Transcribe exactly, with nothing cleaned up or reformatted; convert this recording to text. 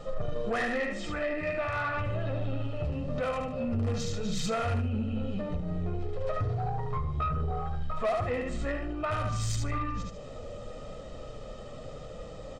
When it's raining, I don't miss the sun, for it's been my sweetest